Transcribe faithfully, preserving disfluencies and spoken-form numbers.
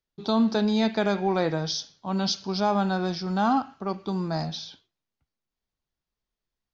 Tothom tenia caragoleres, on es posaven a dejunar prop d'un mes.